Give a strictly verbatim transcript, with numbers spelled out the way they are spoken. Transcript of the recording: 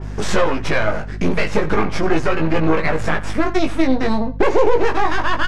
Soldier, in welcher Grundschule sollen wir nur Ersatz für dich finden?